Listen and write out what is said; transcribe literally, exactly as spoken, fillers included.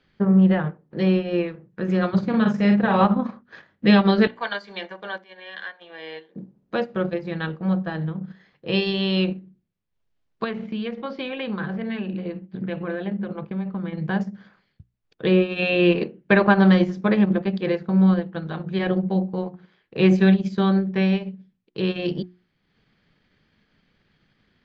Pero mira, eh, pues digamos que más que de trabajo, digamos el conocimiento que uno tiene a nivel, pues profesional como tal, ¿no? Eh, pues sí es posible y más en el, eh, de acuerdo al entorno que me comentas. Eh, pero cuando me dices, por ejemplo, que quieres como de pronto ampliar un poco ese horizonte, eh,